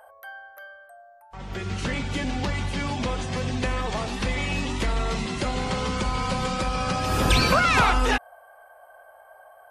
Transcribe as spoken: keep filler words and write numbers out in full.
I've been drinking way too much, but now I think I'm done.